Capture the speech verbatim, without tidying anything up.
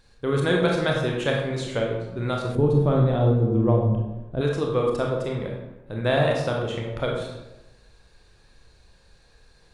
There was no better method of checking the strait than that of fortifying the island of the Ronde, a little above Tabatinga, and there establishing a post.